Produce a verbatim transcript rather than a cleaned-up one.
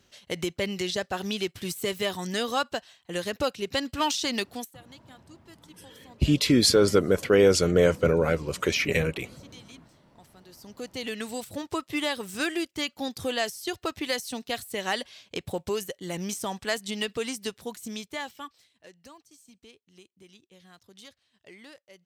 Des peines déjà parmi les plus sévères en Europe. À leur époque, les peines planchées ne concernaient qu'un tout petit pourcentage. He too says that Mithraism may have been a rival of Christianity. Enfin, de son côté, le nouveau Front populaire veut lutter contre la surpopulation carcérale et propose la mise en place d'une police de proximité afin d'anticiper les délits et réintroduire le